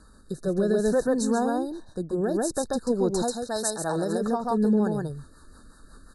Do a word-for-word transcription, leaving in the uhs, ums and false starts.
If the weather threatens rain, the great spectacle will take place at eleven o'clock in the morning.